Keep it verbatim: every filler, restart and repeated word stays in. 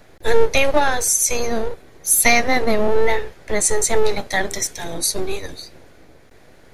Antigua ha sido sede de una presencia militar de Estados Unidos.